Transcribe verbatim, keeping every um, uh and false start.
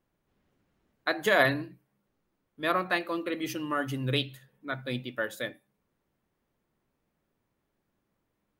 At dyan, meron tayong contribution margin rate na twenty percent.